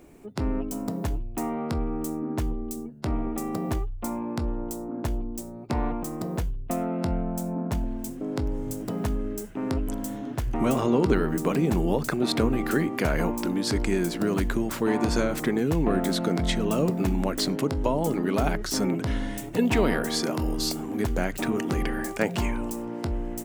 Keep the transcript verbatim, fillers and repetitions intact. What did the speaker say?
Well, hello there, everybody, and welcome to Stony Creek. I hope the music is really cool for you this afternoon. We're just going to chill out and watch some football and relax and enjoy ourselves. We'll get back to it later. Thank you.